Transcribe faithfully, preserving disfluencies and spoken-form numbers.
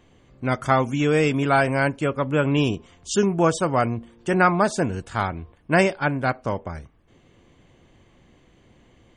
นักข่าว วี โอ เอ มีรายงานเกี่ยวกับเรื่องนี้ซึ่งบัวสวรรค์จะนำมาเสนอทานในอันดับต่อไป